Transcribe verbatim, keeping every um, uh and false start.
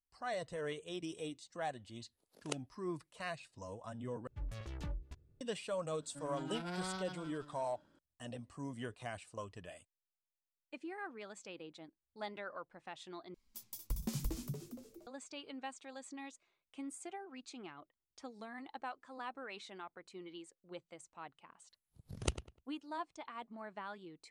proprietary eighty-eight strategies to improve cash flow on your See the show notes for a link to schedule your call and improve your cash flow today. If you're a real estate agent, lender, or professional in real estate investor listeners, consider reaching out to learn about collaboration opportunities with this podcast. We'd love to add more value to